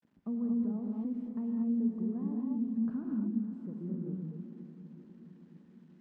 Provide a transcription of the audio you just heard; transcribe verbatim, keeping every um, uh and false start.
Oh, Adolphus, I am so glad he's come, said Lily.